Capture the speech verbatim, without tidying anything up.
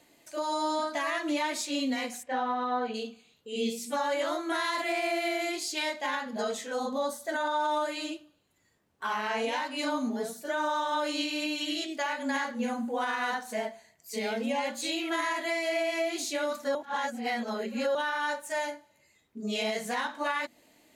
Tam Jasinek stoi i swoją Marysię tak do ślubu stroi. A jak ją ustroi, tak nad nią płacze. Ja ci, Marysiu, tu łaskę no i łacę, nie zapłać.